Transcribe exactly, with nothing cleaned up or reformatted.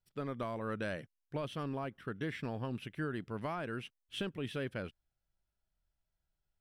than a dollar a day. Plus, unlike traditional home security providers, SimpliSafe has